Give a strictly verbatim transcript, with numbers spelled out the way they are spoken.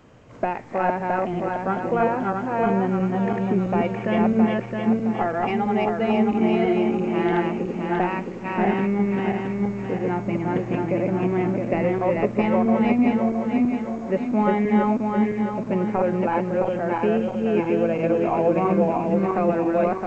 back glass out and front glass, and then the two side trims are panel exam, and you have back trim. There's nothing else you can get it. That is also panel exam. This one, open colored nip and real Sharpie. Usually what I do is all of them, color real